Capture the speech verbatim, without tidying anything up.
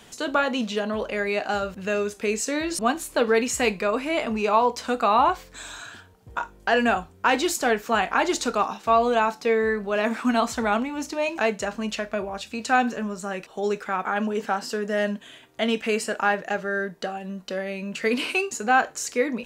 Stood by the general area of those Pacers. Once the ready, set, go hit and we all took off, I, I don't know. I just started flying. I just took off, followed after what everyone else around me was doing. I definitely checked my watch a few times and was like, holy crap, I'm way faster than any pace that I've ever done during training. So that scared me.